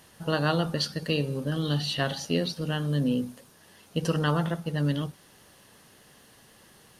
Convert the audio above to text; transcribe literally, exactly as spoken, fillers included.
aplegar la pesca caiguda en les xàrcies durant la nit, i tornaven ràpidament al